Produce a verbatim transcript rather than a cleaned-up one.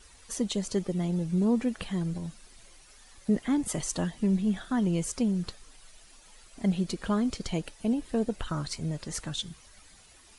suggested the name of Mildred Campbell, an ancestor whom he highly esteemed, and he declined to take any further part in the discussion.